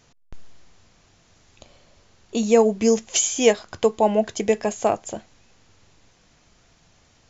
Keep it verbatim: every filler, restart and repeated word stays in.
и я убил всех кто помог тебе касаться